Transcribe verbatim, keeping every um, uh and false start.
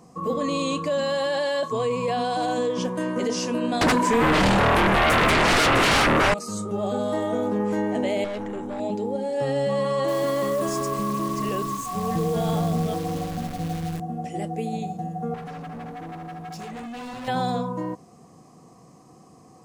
Pour ni que voyage et des chemins de pluie. Un soir, avec le vent d'ouest, le vouloir, plat pays qui le mien.